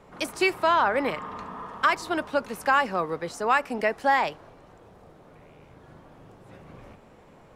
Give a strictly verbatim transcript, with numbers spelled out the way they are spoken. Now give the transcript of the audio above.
It's too far, isn't it? I just want to plug the Skyhole rubbish so I can go play.